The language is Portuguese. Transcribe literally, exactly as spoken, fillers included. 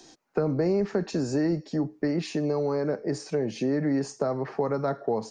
Também enfatizei que o peixe não era estrangeiro e estava fora da costa.